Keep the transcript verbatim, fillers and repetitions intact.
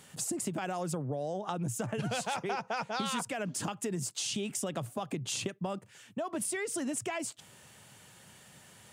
sixty-five dollars a roll on the side of the street. He's just got them tucked in his cheeks like a fucking chipmunk. No, but seriously, this guy's